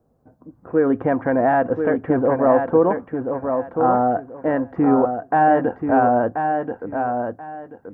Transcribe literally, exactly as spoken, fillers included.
Clearly, Cam trying to add a start to his overall total, to his overall total, uh, and to uh, add, to uh, add, uh,